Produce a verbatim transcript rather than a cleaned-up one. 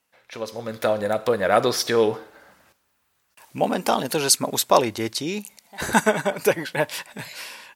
Čo vás momentálne naplňa radosťou? Momentálne to, že sme uspali deti, takže